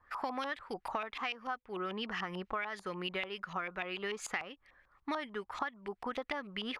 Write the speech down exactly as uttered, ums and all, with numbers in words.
সময়ত সুখৰ ঠাই হোৱা পুৰণি ভাঙি পৰা জমিদাৰী ঘৰ বাৰীলৈ চাই মই দুখত বুকুত এটা বিষ